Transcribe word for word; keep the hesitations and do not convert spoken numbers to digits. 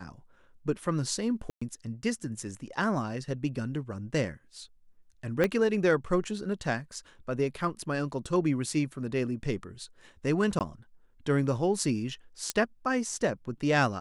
now, but from the same points and distances the Allies had begun to run theirs, and regulating their approaches and attacks by the accounts my Uncle Toby received from the daily papers, they went on, during the whole siege, step by step with the Allies,